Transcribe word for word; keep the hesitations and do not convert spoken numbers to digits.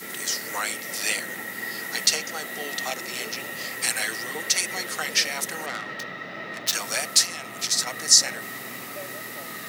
is right there. I take my bolt out of the engine and I rotate my crankshaft around until that tin, which is up at center,